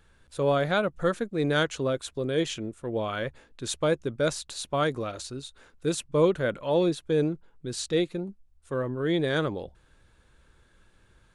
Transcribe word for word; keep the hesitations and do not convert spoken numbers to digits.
So I had a perfectly natural explanation for why, despite the best spyglasses, this boat had always been mistaken for a marine animal.